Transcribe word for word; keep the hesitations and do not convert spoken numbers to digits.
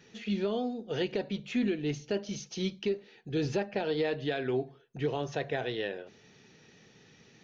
Le suivant récapitule les statistiques de Zakaria Diallo durant sa carrière.